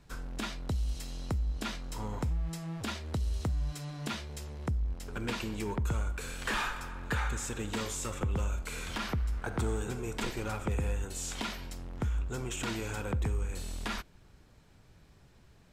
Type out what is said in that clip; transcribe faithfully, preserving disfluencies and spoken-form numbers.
Uh. I'm making you a cock. Consider yourself in luck. I do it, let me take it off your hands. Let me show you how to do it.